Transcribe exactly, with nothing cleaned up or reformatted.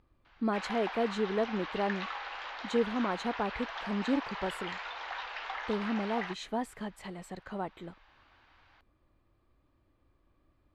माझ्या एका जिवलग मित्राने जेव्हा माझ्या पाठीत खंजीर खुपसला तेव्हा मला विश्वासघात झाल्यासारखं वाटलं.